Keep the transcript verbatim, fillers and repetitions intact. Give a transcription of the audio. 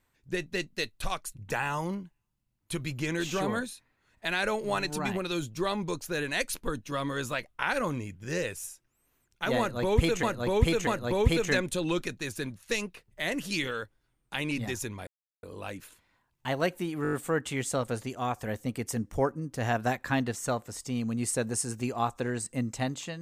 that that that talks down to beginner sure. drummers. And I don't want it to right. be one of those drum books that an expert drummer is like, I don't need this. I yeah, want like both, Patriot, of, want like both, Patriot, of, want like both Patriot. of them to look at this and think and hear, I need yeah. this in my life. I like that you refer to yourself as the author. I think it's important to have that kind of self-esteem. When you said this is the author's intention,